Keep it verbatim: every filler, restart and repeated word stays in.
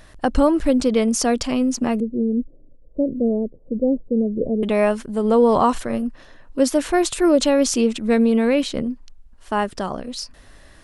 A poem printed in Sartain's magazine, sent there at the suggestion of the editor of The Lowell Offering, was the first for which I received remuneration, five dollars.